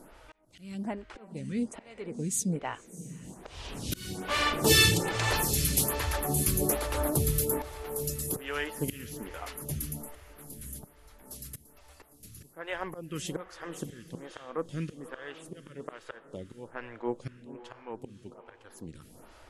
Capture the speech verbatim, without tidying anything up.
다양한 프로그램을 전해드리고 있습니다. 비오에이 세계뉴스입니다. 북한이 한반도 시각 삼십 일 동해상으로 탄도미사일 십여 발을 발사했다고 한국 한동참모본부가 밝혔습니다.